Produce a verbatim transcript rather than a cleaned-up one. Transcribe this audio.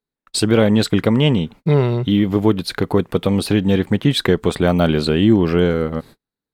собираю несколько мнений, mm-hmm. и выводится какое-то потом среднеарифметическое после анализа, и уже